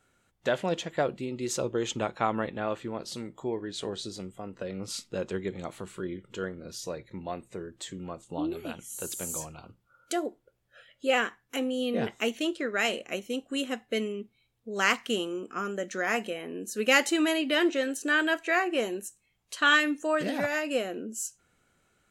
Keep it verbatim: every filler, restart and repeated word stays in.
definitely check out D and D celebration dot com right now if you want some cool resources and fun things that they're giving out for free during this like month or two month long nice. event that's been going on. Dope. Yeah, I mean, yeah. I think you're right. I think we have been lacking on the dragons. We got too many dungeons, not enough dragons. Time for the yeah. dragons.